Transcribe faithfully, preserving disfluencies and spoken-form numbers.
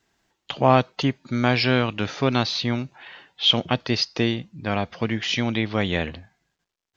Trois types majeurs de phonation sont attestés dans la production des voyelles.